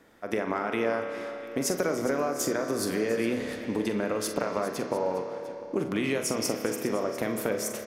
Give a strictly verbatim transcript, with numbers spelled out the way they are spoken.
Rádia Mária. My sa teraz v relácii Radosť viery budeme rozprávať o už blížiacom sa festivale Campfest.